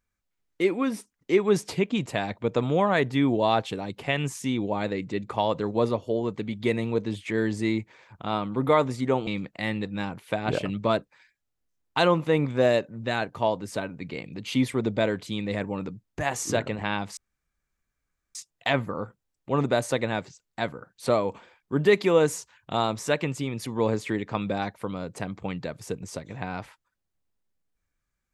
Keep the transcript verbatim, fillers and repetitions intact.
It was it was ticky-tack, but the more I do watch it, I can see why they did call it. There was a hole at the beginning with his jersey. Um, regardless, you don't game end in that fashion, yeah. but I don't think that that call decided the game. The Chiefs were the better team. They had one of the best second yeah. halves ever. One of the best second halves ever. So ridiculous. Um, second team in Super Bowl history to come back from a ten-point deficit in the second half.